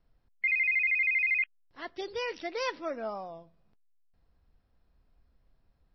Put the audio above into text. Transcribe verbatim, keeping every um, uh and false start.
Atende el teléfono.